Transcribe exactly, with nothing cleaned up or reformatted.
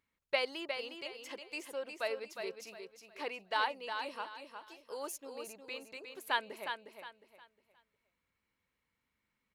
ਪਹਿਲੀ ਪੇਂਟਿੰਗ ਛੱਤੀ ਸੌ ਰੁਪਏ, ਵਿੱਚ ਵੇਚੀ। ਖ਼ਰੀਦਦਾਰ ਨੇ ਕਿਹਾ ਕੀ ਉਸ ਨੂੰ ਮੇਰੀ ਪੇਂਟਿੰਗ ਪਸੰਦ ਹੈ।